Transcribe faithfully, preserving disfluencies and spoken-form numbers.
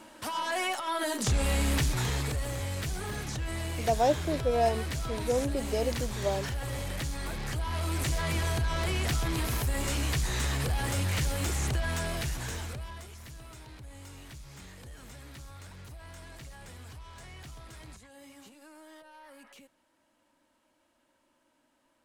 Давай сыграем в Зомби Дерби два.